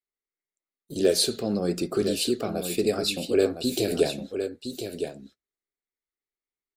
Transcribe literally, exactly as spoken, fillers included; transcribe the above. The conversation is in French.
Il a cependant été codifié par la fédération olympique afghane.